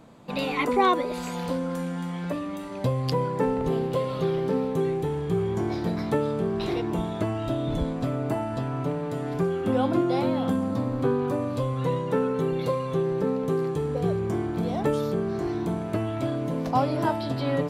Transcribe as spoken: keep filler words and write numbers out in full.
today, I promise. Going down. But yes, all you have to do